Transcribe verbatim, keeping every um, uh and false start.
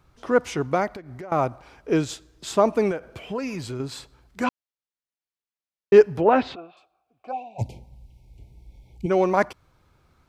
Scripture back to God is something that pleases God. It blesses God. You know, when my